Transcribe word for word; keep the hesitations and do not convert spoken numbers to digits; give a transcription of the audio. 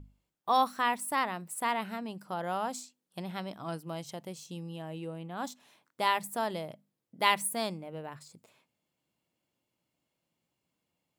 آخر سرم سر همین کاراش، یعنی همین آزمایشات شیمیایی و ایناش، در سال در سن ببخشید